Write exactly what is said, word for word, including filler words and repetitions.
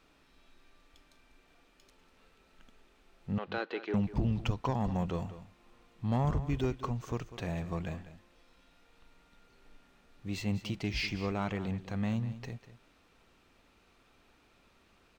Notate che un punto comodo, morbido e confortevole. Vi sentite scivolare lentamente